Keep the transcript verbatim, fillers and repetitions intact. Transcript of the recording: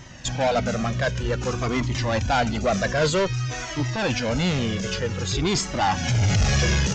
scuola per mancati accorpamenti, cioè tagli, guarda caso tutte regioni di centrosinistra.